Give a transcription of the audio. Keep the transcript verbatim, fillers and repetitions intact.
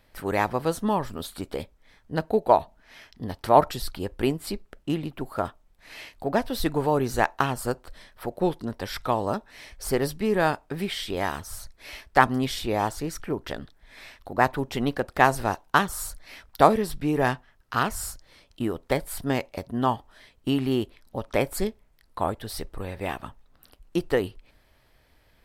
Творява възможностите. На кого? На творческия принцип или духа. Когато се говори за азът в окултната школа, се разбира висшия аз. Там нисшия аз е изключен. Когато ученикът казва аз, той разбира аз и Отец сме едно, или Отец е, който се проявява. И тъй.